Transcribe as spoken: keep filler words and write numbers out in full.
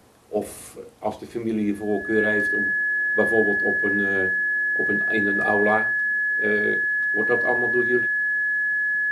Of als de familie voorkeur heeft om bijvoorbeeld op een, uh, op een, in een aula, uh, wordt dat allemaal door jullie?